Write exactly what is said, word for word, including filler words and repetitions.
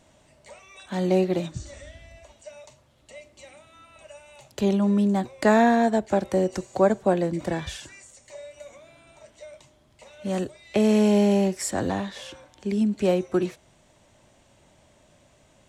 alegre, que ilumina cada parte de tu cuerpo al entrar. Y al exhalar, limpia y purifica.